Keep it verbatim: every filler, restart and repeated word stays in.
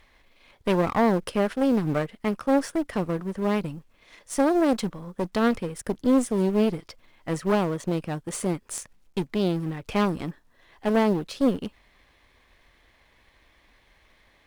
They were all carefully numbered and closely covered with writing, so legible that Dantes could easily read it, as well as make out the sense, it being in Italian, a language he,